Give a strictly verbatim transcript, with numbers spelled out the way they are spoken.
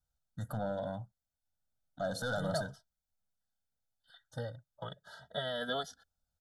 Es como... Vale, seguro la Mira conoces. vos. Sí, obvio. Eh, The Voice.